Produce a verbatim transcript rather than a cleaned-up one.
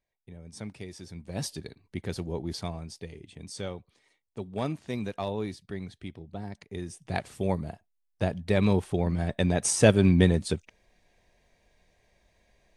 you know, in some cases invested in because of what we saw on stage. And so the one thing that always brings people back is that format, that demo format, and that seven minutes of